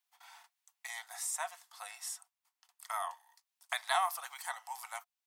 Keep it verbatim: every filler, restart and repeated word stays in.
In seventh place, um, and now I feel like we're kind of moving up